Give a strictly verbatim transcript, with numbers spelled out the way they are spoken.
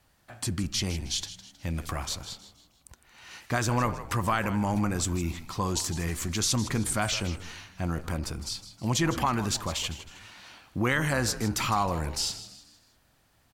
to be changed in the process. Guys, I want to provide a moment as we close today for just some confession and repentance. I want you to ponder this question. Where has intolerance